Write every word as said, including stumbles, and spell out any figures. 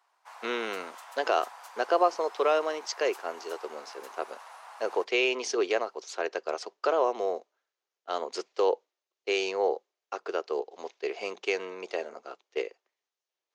うん、なんか半ばそのトラウマに近い感じだと思うんですよね、多分。なんかこう店員にすごい嫌なことされたから、そっからはもうあのずっと店員を悪だと思ってる偏見みたいなのがあって、